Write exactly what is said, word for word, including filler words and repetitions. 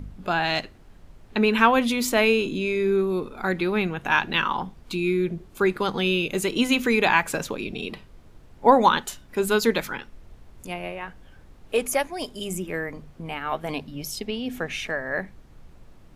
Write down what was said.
But I mean, how would you say you are doing with that now? Do you frequently, is it easy for you to access what you need or want? Because those are different. Yeah, yeah, yeah. It's definitely easier now than it used to be, for sure.